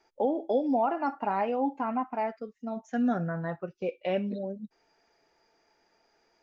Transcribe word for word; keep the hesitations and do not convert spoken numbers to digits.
Ou ou mora na praia ou tá na praia todo final de semana, né, porque é muito